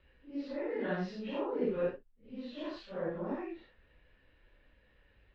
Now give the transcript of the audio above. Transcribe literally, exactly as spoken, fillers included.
He's very nice and jolly, but he's just frightened white.